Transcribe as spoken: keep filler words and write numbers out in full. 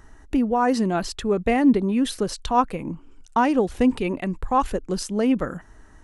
Be wise in us to abandon useless talking, idle thinking, and profitless labor.